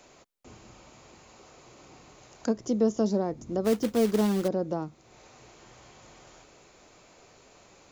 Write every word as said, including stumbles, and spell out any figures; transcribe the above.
как тебя сожрать давайте поиграем города